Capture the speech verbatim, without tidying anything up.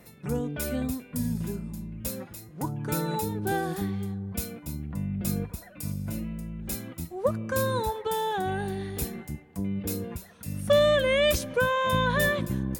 broken and blue, walk on by, walk on by. Foolish bride,